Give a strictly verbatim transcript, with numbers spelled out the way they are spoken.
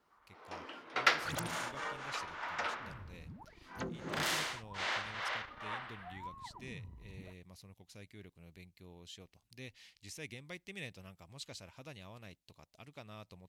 結果、インド政府が奨学金出してるっていうのを知ったので、インド政府のお金を使ってインドに留学して、えーまあ、その国際協力の勉強をしようと。で、実際現場行ってみないとなんかもしかしたら肌に合わないとかあるかなと思っ